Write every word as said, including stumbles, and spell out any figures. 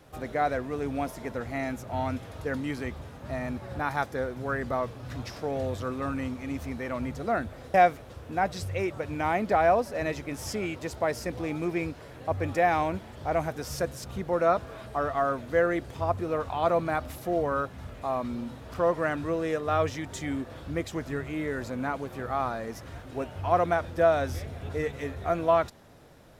The guy that really wants to get their hands on their music and not have to worry about controls or learning anything they don't need to learn. We have not just eight, but nine dials, and as you can see, just by simply moving up and down, I don't have to set this keyboard up. Our, our very popular AutoMap four um, program really allows you to mix with your ears and not with your eyes. What AutoMap does, it, it unlocks